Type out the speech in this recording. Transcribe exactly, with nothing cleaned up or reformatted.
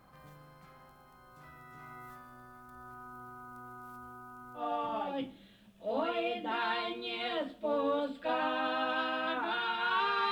Ой, ой, да не спускай.